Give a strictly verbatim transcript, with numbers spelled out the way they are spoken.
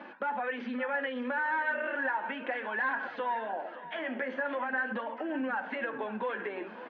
Va Fabricinho, va Neymar, la pica y golazo. Empezamos ganando uno a cero con gol de